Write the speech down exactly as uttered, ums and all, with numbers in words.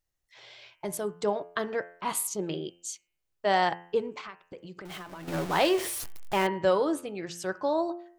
And so don't underestimate the impact that you can have on your life and those in your circle